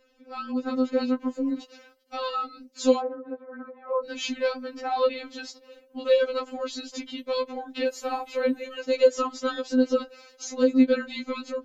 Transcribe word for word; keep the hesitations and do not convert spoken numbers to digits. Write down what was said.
Um, without those guys are performance. Um, so I don't know the shootout mentality of just, will they have enough horses to keep up or get stops, right? Even if they get some snaps and it's a slightly better defense or